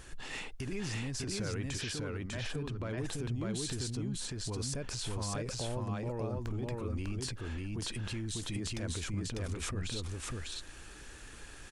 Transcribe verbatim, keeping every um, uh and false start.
It is necessary, it is necessary to show the by which the new system will satisfy, will satisfy all the moral all and political, moral needs, political needs which induce which the establishment, the establishment of the first. Of the first.